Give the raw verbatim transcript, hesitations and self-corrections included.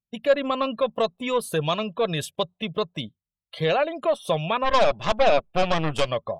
ଅଧିକାରୀମାନଙ୍କ ପ୍ରତି ଓ ସେମାନଙ୍କ ନିଷ୍ପତ୍ତି ପ୍ରତି ଖେଳାଳିଙ୍କ ସମ୍ମାନର ଅଭାବ ଅପମାନଜନକ।